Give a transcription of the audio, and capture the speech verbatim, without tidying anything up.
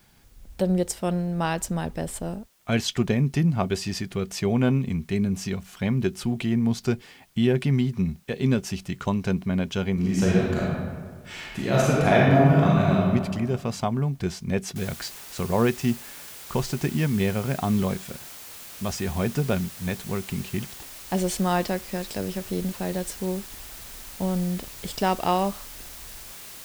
dann wird es von Mal zu Mal besser. Als Studentin habe sie Situationen, in denen sie auf Fremde zugehen musste, eher gemieden, erinnert sich die Content-Managerin Lisa Janka. Die erste Teilnahme an einer Mitgliederversammlung des Netzwerks Sorority kostete ihr mehrere Anläufe. Was ihr heute beim Networking hilft? Also Smalltalk gehört, glaube ich, auf jeden Fall dazu. Und ich glaube auch,